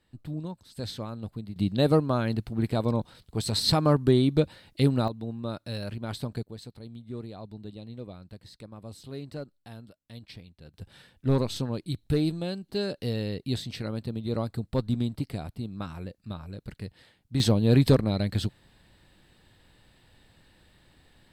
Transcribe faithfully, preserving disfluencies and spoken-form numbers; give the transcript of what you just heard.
stesso anno quindi di Nevermind, pubblicavano questa Summer Babe e un album eh, rimasto anche questo tra i migliori album degli anni novanta, che si chiamava Slanted and Enchanted. Loro sono i Pavement, eh, io sinceramente me li ero anche un po' dimenticati, male male, perché bisogna ritornare anche su